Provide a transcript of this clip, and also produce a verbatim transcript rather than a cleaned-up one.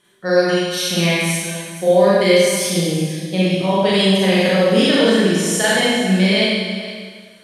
early chance for this team in the opening ten minutes. I believe it was in the seventh minute